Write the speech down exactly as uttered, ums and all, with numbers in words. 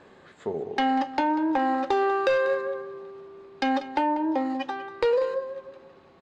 four.